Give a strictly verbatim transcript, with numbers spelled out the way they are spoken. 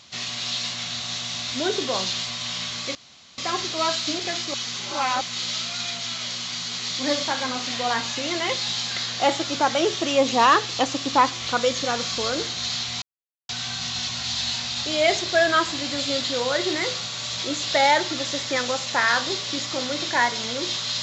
Muito bom. Então ficou assim, pessoal, o resultado da nossa bolachinha, né? Essa aqui tá bem fria já. Essa aqui tá, acabei de tirar do forno. E esse foi o nosso videozinho de hoje, né? Espero que vocês tenham gostado. Fiz com muito carinho.